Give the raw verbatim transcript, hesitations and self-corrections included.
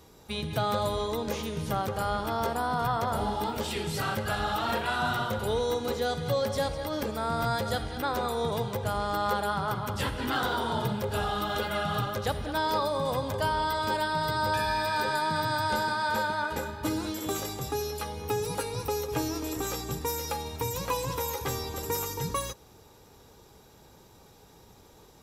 पिता ओम शिव साकारा, ओम शिव साकारा, ओम जपो जपना जपना ओमकारा, जपना ओमकारा, जपना ओमकारा।